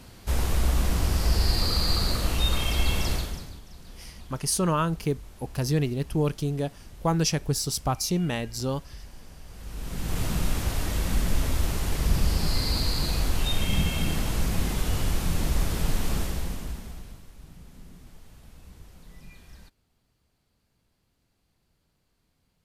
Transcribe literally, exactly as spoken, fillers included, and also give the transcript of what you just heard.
ma che sono anche occasioni di networking quando c'è questo spazio in mezzo.